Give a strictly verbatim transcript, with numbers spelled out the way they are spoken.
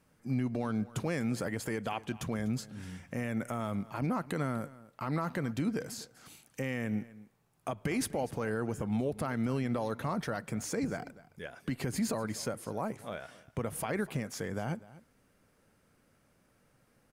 newborn twins. I guess they adopted twins. Mm-hmm. And um, I'm not gonna, I'm not gonna do this. And a baseball player with a multi-million dollar contract can say that. Yeah. Because he's already set for life. Oh, yeah. But a fighter can't say that.